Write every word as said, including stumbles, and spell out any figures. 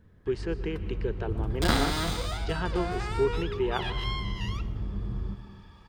ᱯᱩᱭᱥᱟᱹᱛᱮ ᱴᱤᱠᱟᱹ ᱛᱟᱞᱢᱟ ᱢᱮᱱᱟᱜᱼᱟ ᱡᱟᱦᱟᱸ ᱫᱚ ᱥᱯᱩᱴᱱᱤᱠ ᱨᱮᱭᱟᱜ